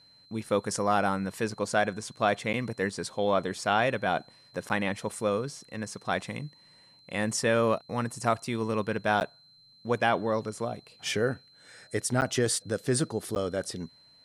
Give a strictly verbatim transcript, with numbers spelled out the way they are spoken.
We focus a lot on the physical side of the supply chain, but there's this whole other side about the financial flows in a supply chain. And so I wanted to talk to you a little bit about what that world is like. Sure. It's not just the physical flow that's in